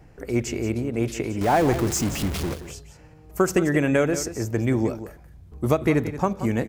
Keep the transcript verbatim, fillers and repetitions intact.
H eighty and H eighty i liquid C P U coolers. First thing you're going to notice is the new look. We've updated the pump unit